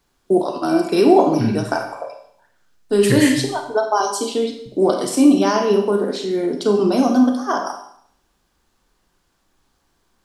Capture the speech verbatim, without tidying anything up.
我们给我们一个反馈。对，所以这样子的话，其实我的心理压力或者是就没有那么大了。